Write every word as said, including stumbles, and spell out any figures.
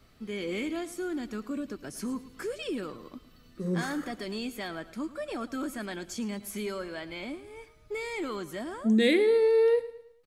で偉そうなところとかそっくりよ。あんたと兄さんは特にお父様の血が強いわね。ねえローザ？ねえ。